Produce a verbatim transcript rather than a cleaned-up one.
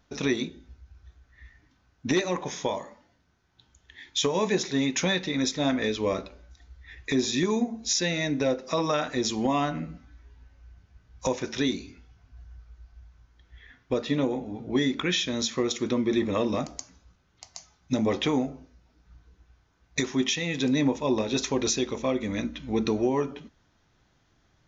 three, they are kuffar. So obviously Trinity in Islam is what? Is you saying that Allah is one of three. But you know, we Christians, first, we don't believe in Allah. Number two, if we change the name of Allah just for the sake of argument with the word